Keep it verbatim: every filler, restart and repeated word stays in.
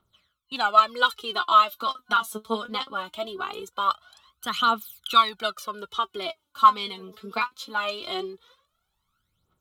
you know, I'm lucky that I've got that support network anyways, but to have Joe Bloggs from the public come in and congratulate and